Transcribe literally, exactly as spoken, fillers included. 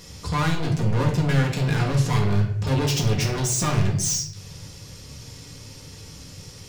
Klein of the North American Avifauna, published in the journal Science.